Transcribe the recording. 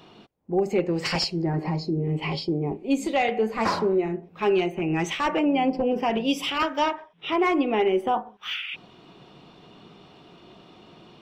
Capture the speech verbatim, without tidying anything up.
모세도 사십 년, 사십 년, 사십 년, 이스라엘도 사십 년, 광야 생활, 사백 년 종살이, 이 사가 하나님 안에서